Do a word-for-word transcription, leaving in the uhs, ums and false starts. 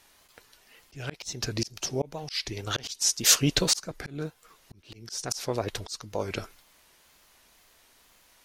Direkt hinter diesem Torbau stehen rechts die Friedhofskapelle und links das Verwaltungsgebäude.